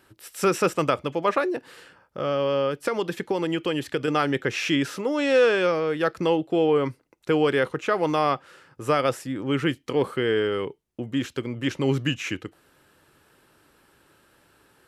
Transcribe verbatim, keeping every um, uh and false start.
Це, це стандартне побажання. Ця модифікована ньютонівська динаміка ще існує як наукова теорія, хоча вона зараз лежить трохи у більш, більш на узбіччі